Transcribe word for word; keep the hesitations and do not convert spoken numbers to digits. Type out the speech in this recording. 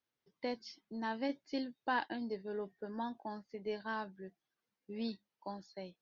Peut-être n'avait-il pas un développement considérable ? Oui, Conseil.